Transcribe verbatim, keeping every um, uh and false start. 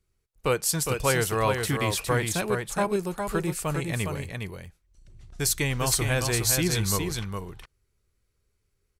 But since but the players since are all two D sprites, that would probably look probably pretty, look funny, pretty anyway. funny anyway. This game this also game has also a season, has a mode. season mode.